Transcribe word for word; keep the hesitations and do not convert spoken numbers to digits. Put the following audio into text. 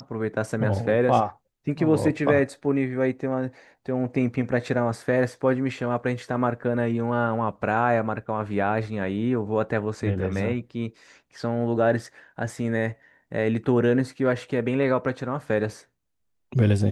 aproveitar essas minhas férias. Opa, Assim que você tiver opa. disponível aí, ter uma, ter um tempinho para tirar umas férias, pode me chamar pra gente estar marcando aí uma, uma praia, marcar uma viagem aí. Eu vou até você Beleza. também, que, que são lugares assim, né, é, litorâneos que eu acho que é bem legal para tirar uma férias. Beleza.